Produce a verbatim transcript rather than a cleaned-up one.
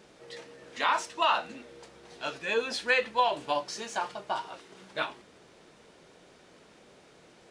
Just one of those red wall boxes up above. Now,